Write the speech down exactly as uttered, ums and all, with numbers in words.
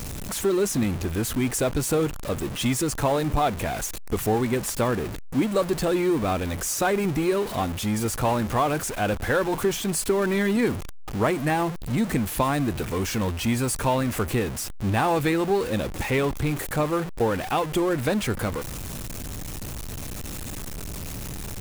Thanks for listening to this week's episode of the Jesus Calling Podcast. Before we get started, we'd love to tell you about an exciting deal on Jesus Calling products at a Parable Christian store near you. Right now, you can find the devotional Jesus Calling for Kids, now available in a pale pink cover or an outdoor adventure cover.